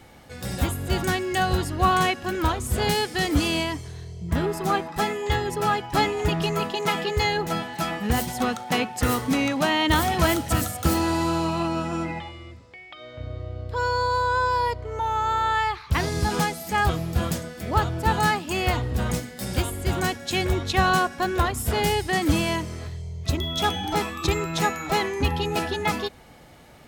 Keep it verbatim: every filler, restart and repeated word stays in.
This is my nose wiper, my souvenir. Nose wiper, nose wiper, nicky, nicky, nacky, noo. That's what they taught me when I went to school. Put my hand on myself, what have I here? This is my chin chopper, my souvenir. Chin chopper, chin chopper, nicky, nicky, nacky.